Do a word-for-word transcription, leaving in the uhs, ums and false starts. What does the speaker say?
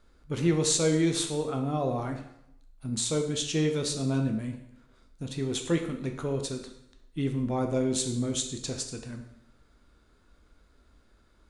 But he was so useful an ally and so mischievous an enemy that he was frequently courted even by those who most detested him.